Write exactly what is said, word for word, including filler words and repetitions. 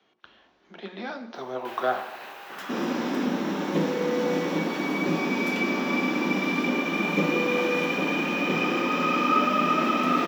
Бриллиантовая рука.